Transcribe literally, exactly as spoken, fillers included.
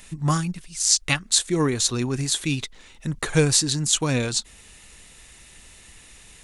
Mind if he stamps furiously with his feet and curses and swears?